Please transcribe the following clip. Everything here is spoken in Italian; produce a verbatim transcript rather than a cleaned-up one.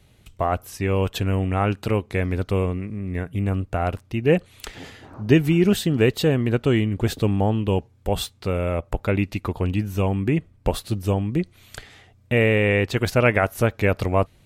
spazio, ce n'è un altro che è ambientato in Antartide. The Virus invece è ambientato in questo mondo post-apocalittico con gli zombie, post-zombie, e c'è questa ragazza che ha trovato